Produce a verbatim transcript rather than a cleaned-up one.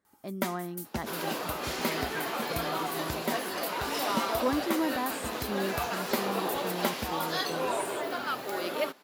and knowing that you're going to going to do my best to continue playing for this